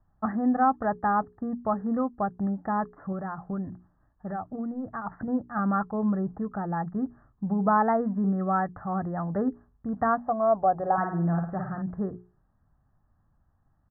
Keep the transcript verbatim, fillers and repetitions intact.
महेन्द्र प्रतापकी पहिलो पत्नीका छोरा हुन् र उनी आफ्नी आमाको मृत्युका लागि बुबालाई जिम्मेवार ठहर्याउँदै पितासँग बदला लिन चाहन्थे।